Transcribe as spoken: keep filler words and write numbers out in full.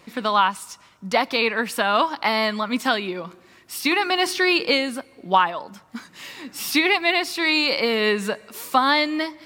for the last decade or so, and let me tell you, student ministry is wild. Student ministry is fun.